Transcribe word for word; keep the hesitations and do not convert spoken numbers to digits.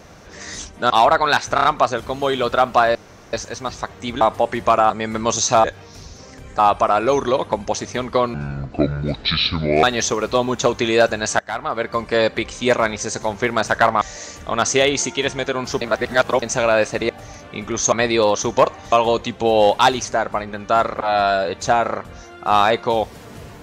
No, ahora con las trampas, el combo hilo trampa es, es, es más factible. A Poppy para... También vemos esa... Para Lourlo, composición con, con muchísimo daño y sobre todo mucha utilidad en esa karma. A ver con qué pick cierran y si se confirma esa karma. Aún así ahí si quieres meter un support, se agradecería incluso a medio support. Algo tipo Alistar para intentar uh, echar a Echo